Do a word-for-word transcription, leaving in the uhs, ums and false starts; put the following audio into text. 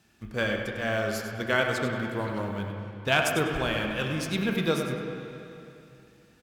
pegged as the guy that's going to dethrone Roman. That's their plan. At least, even if he doesn't